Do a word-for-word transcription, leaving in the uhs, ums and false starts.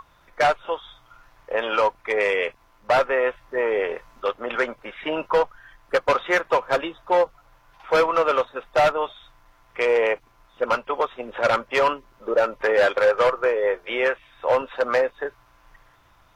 casos en lo que va de este dos mil veinticinco, que por cierto, Jalisco fue uno de los estados que se mantuvo sin sarampión durante alrededor de diez, once meses,